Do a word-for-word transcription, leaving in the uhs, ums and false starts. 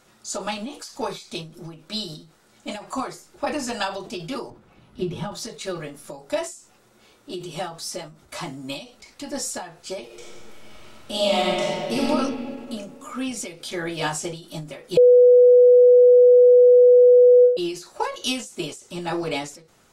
So my next question would be, and of course, what does a novelty do? It helps the children focus, it helps them connect to the subject, and it will increase their curiosity and their is what is this? And I would ask